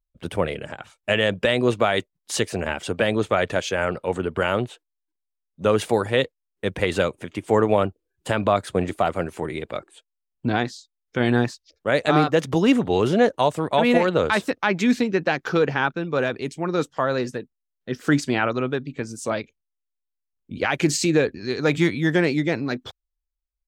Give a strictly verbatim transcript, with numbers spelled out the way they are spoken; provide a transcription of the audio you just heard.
the twenty and a half. And then Bengals by six and a half. So Bengals by a touchdown over the Browns. Those four hit, it pays out fifty-four to one. ten bucks wins you five hundred forty-eight bucks. Nice. Very nice. Right? I mean, uh, that's believable, isn't it? All, th- all I mean, four of those. I, th- I do think that that could happen, but it's one of those parlays that it freaks me out a little bit because it's like, I could see that, like, you're, you're going to, you're getting like